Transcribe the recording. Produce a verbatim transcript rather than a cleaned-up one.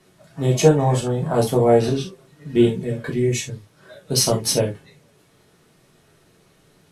Nature knows me as the wisest being in creation, the sun said.